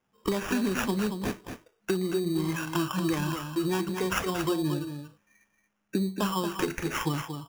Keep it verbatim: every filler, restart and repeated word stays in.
La femme formait une lumière, un regard, une indication bonheur, une parole quelquefois.